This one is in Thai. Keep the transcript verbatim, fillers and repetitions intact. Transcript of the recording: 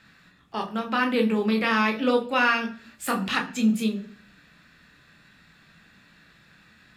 ออกนอกบ้านเรียนรู้ไม่ได้โลกกว้างสัมผัสจริงๆ